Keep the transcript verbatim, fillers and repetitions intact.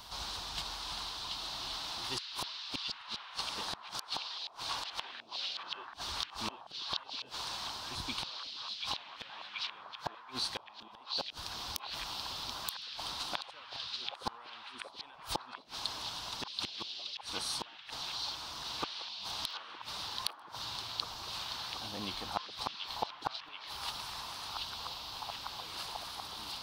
And then you can have